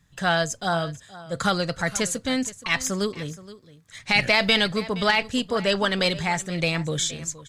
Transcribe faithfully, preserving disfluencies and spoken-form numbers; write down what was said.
because of the color of the participants? Absolutely. Had that been a group of black people, they wouldn't have made it past them damn bushes.